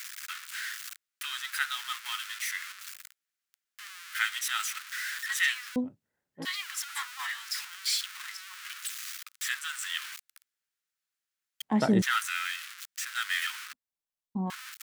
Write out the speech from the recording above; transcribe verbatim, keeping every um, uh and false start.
都已经看到漫画那边去了，还没下船。而且最近不是漫画又重启吗？还是又没？前阵子有，啊，一下子而已，现在没有。哦。